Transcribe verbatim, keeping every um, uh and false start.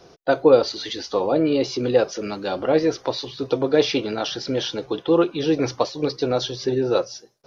Такое сосуществование и ассимиляция многообразия способствуют обогащению нашей смешанной культуры и жизнеспособности нашей цивилизации.